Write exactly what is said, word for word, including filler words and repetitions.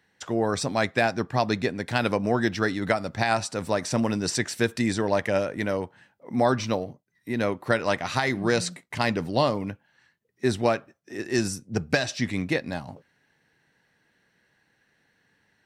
score or something like that, they're probably getting the kind of a mortgage rate you got in the past of like someone in the six fifties or like a, you know, marginal, you know, credit, like a high risk kind of loan is what is the best you can get now.